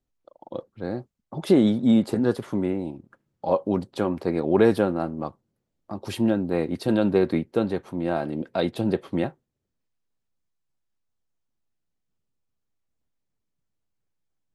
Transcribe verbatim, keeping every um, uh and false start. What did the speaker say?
어, 그래? 혹시 이, 이 전자제품이 어, 우리 좀 되게 오래전 한 막, 한 구십 년대, 이천 년대에도 있던 제품이야? 아니면, 아, 이천 제품이야?